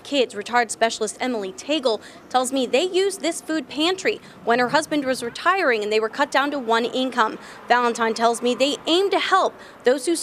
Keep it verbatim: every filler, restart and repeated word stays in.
Kids, retired specialist Emily Tagle tells me they used this food pantry when her husband was retiring and they were cut down to one income. Valentine tells me they aim to help those who